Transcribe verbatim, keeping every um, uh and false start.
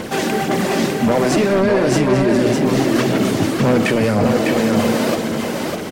Bon, vas-y, ouais, ouais, vas-y, vas-y, vas-y, vas-y. Ouais, plus rien, plus rien.